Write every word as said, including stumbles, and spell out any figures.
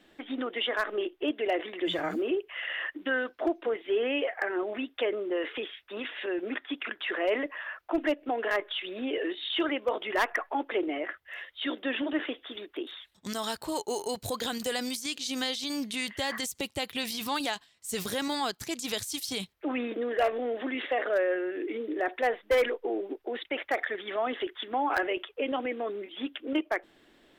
Casino de Gérardmer et de la ville de Gérardmer de proposer un week-end festif multiculturel complètement gratuit sur les bords du lac en plein air sur deux jours de festivités. On aura quoi au, au programme? De la musique, j'imagine, du théâtre, des spectacles vivants. Il y a, c'est vraiment très diversifié. Oui, nous avons voulu faire euh, une, la place belle au, au spectacle vivant, effectivement, avec énormément de musique, mais pas